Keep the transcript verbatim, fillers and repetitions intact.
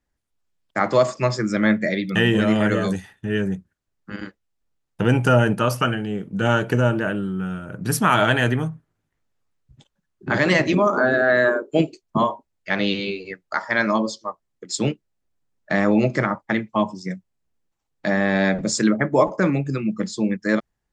بتاعت وقفة ناصية زمان تقريبا، هي الأغنية دي اه حلوة هي أوي. دي هي دي. مم. طب انت انت اصلا يعني ده كده ال- ال- بتسمع اغاني قديمه؟ أغاني قديمة آه ممكن اه يعني أحيانا اه بسمع أم كلثوم، آه وممكن عبد الحليم حافظ يعني. آه بس اللي بحبه أكتر ممكن أم كلثوم. أنت إيه